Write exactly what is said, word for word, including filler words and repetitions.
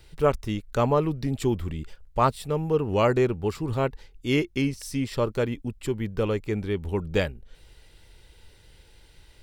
প্রার্থী কামাল উদ্দিন চৌধুরী পাঁচ নম্বর ওয়ার্ডের বসুরহাট এ এইচ সি সরকারি উচ্চ বিদ্যালয় কেন্দ্রে ভোট দেন